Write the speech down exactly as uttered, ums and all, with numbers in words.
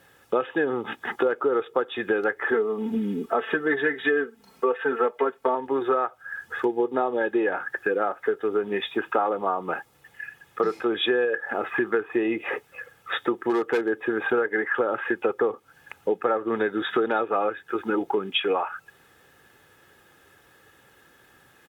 Vlastně to jako rozpačité, tak um, asi bych řekl, že vlastně zaplať pánbu za svobodná média, která v této zemi ještě stále máme. Protože asi bez jejich vstupu do té věci by se tak rychle asi tato opravdu nedůstojná záležitost neukončila.